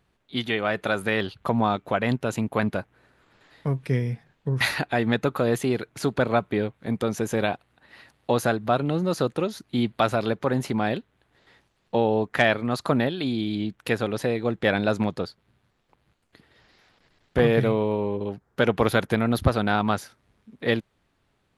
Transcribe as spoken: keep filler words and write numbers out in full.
y yo iba detrás de él, como a cuarenta, cincuenta. Ok, uf, Ahí me tocó decir súper rápido, entonces era o salvarnos nosotros y pasarle por encima a él, o caernos con él y que solo se golpearan las motos. ok. Pero, pero por suerte no nos pasó nada más.